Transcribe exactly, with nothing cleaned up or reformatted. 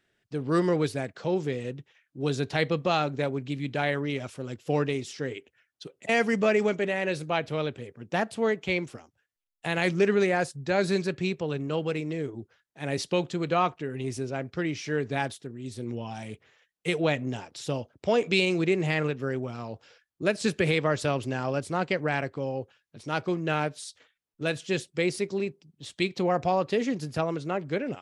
The rumor was that COVID was a type of bug that would give you diarrhea for like four days straight. So everybody went bananas and bought toilet paper. That's where it came from. And I literally asked dozens of people and nobody knew. And I spoke to a doctor and he says, I'm pretty sure that's the reason why it went nuts. So point being, we didn't handle it very well. Let's just behave ourselves now. Let's not get radical. Let's not go nuts. Let's just basically speak to our politicians and tell them it's not good enough.